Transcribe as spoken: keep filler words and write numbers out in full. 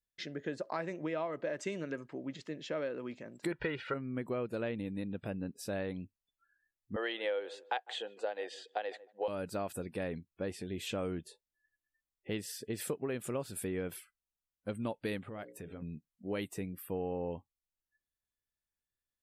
because I think we are a better team than Liverpool. We just didn't show it at the weekend. Good piece from Miguel Delaney in The Independent saying Mourinho's actions and his and his words after the game basically showed his his footballing philosophy of of not being proactive and waiting for